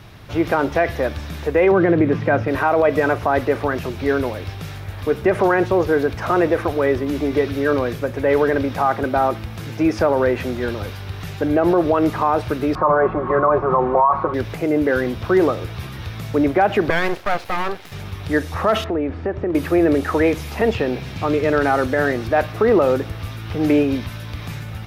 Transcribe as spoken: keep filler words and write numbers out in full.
Yukon Tech Tips. Today we're going to be discussing how to identify differential gear noise. With differentials, there's a ton of different ways that you can get gear noise, but today we're going to be talking about deceleration gear noise. The number one cause for deceleration gear noise is a loss of your pinion bearing preload. When you've got your bearings pressed on, your crush sleeve sits in between them and creates tension on the inner and outer bearings. That preload can be